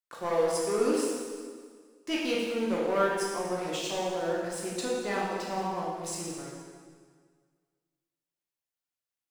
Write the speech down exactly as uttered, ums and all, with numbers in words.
Crow's goose. Dickie threw the words over his shoulder as he took down the telephone receiver.